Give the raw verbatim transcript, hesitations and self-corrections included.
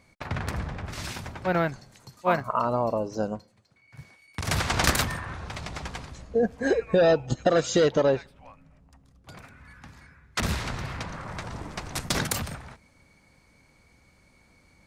وين وين وين؟ انا ورا الزلمه. يا ترى الشيء ترى